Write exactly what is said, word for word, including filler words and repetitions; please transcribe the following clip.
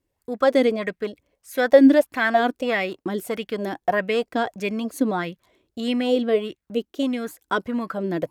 ഉപതെരഞ്ഞെടുപ്പിൽ സ്വതന്ത്ര സ്ഥാനാർത്ഥിയായി മത്സരിക്കുന്ന റെബേക്ക ജെന്നിംഗ്സുമായി ഇമെയിൽ വഴി വിക്കിന്യൂസ് അഭിമുഖം നടത്തി.